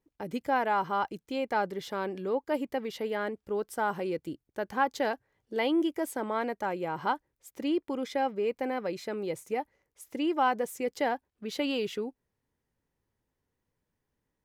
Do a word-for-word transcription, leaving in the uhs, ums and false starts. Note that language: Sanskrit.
अधिकाराः इत्येतादृशान् लोकहितविषयान् प्रोत्साहयति तथा च लैङ्गिकसमानतायाः, स्त्रीपुरुष वेतनवैषम्यस्य, स्त्रीवादस्य च विषयेषु